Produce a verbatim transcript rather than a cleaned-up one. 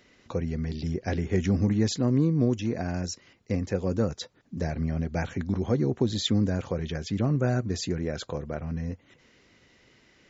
کاری ملی علیه جمهوری اسلامی موجی از انتقادات در میان برخی گروه‌های اپوزیسیون در خارج از ایران و بسیاری از کاربران